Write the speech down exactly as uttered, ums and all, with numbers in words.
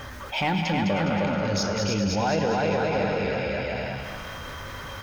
Hampton Burn has gained wider